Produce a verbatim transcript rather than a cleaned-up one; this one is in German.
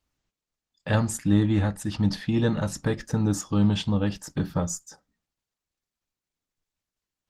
Ernst Levy hat sich mit vielen Aspekten des römischen Rechts befasst.